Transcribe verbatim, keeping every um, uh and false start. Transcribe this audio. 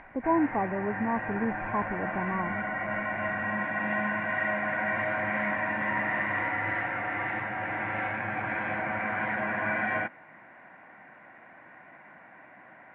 The grandfather was not the least happy of them all.